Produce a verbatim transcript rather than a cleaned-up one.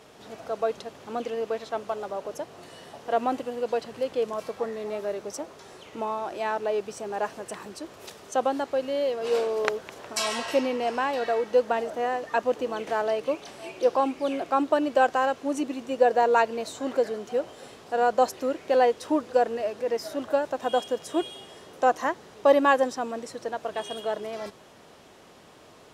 परिषदको बैठक मन्त्री परिषदको बैठक सम्पन्न भएको छ र मन्त्री परिषदको बैठकले केही महत्त्वपूर्ण निर्णय गरेको छ। म यहाँहरुलाई यो विषयमा राख्न चाहन्छु। सबभन्दा पहिले यो मुख्य निर्णयमा एउटा उद्योग वाणिज्य तथा आपूर्ति मन्त्रालयको यो कम्पनी कम्पनी दर्ता र पुँजी वृद्धि गर्दा लाग्ने शुल्क जुन थियो र दस्तुर त्यसलाई छुट गर्ने के शुल्क तथा दस्तुर छुट तथा परिमार्जन सम्बन्धी सूचना प्रकाशन गर्ने